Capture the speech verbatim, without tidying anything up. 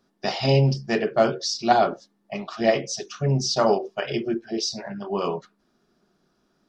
the hand that evokes love and creates a twin soul for every person in the world.